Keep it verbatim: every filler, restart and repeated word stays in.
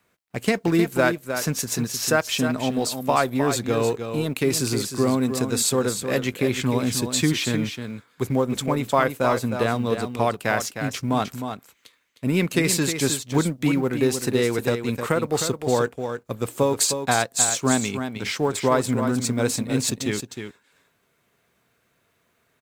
I can't believe that since its inception almost five years ago, E M Cases has grown into this sort of educational institution with more than twenty-five thousand downloads of podcasts each month. And E M Cases just wouldn't be what it is today without the incredible support of the folks at S R E M I, the Schwartz Reisman Emergency Medicine Institute.